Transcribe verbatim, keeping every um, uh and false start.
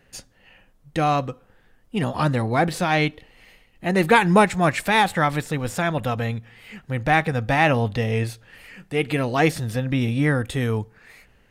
dub, you know, on their website. And they've gotten much, much faster, obviously, with simuldubbing. I mean, back in the bad old days, they'd get a license and it'd be a year or two